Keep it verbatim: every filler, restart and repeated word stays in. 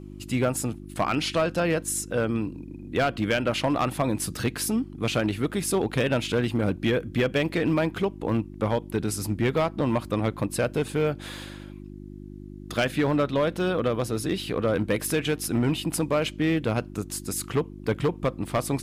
die ganzen Veranstalter jetzt, ähm, ja, die werden da schon anfangen zu tricksen. Wahrscheinlich wirklich so, okay, dann stelle ich mir halt Bier, Bierbänke in meinen Club und behaupte, das ist ein Biergarten und mache dann halt Konzerte für dreihundert, vierhundert Leute oder was weiß ich. Oder im Backstage jetzt in München zum Beispiel, da hat das, das Club, der Club hat ein Fassungs